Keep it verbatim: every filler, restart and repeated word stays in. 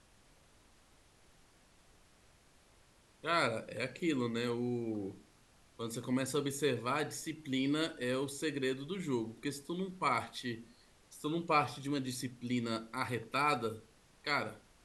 Cara, é aquilo, né? O... Quando você começa a observar, a disciplina é o segredo do jogo. Porque se tu não parte, se tu não parte de uma disciplina arretada, cara.